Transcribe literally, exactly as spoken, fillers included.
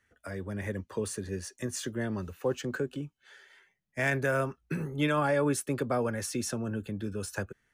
I went ahead and posted his Instagram on the fortune cookie. And, um, you know, I always think about when I see someone who can do those type of